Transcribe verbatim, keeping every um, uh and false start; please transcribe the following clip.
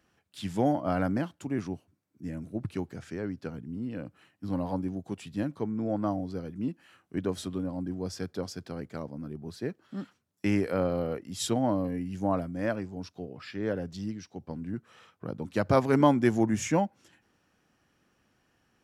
qui vont à la mer tous les jours. Il y a un groupe qui est au café à huit heures trente. Euh, ils ont leur rendez-vous quotidien, comme nous, on a à onze heures trente. Eux, ils doivent se donner rendez-vous à sept heures, sept heures quinze avant d'aller bosser. Mm. Et euh, ils, sont, euh, ils vont à la mer, ils vont jusqu'au rocher, à la digue, jusqu'au pendu. Voilà. Donc, il n'y a pas vraiment d'évolution.